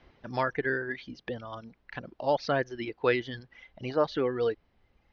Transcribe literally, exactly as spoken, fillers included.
a marketer. He's been on kind of all sides of the equation, and he's also a really